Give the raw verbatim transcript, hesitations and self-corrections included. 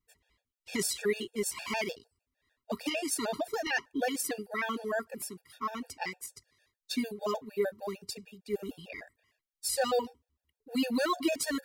history is heading. Okay, so hopefully that lays some groundwork and some context to what we are going to be doing here. So we will get to the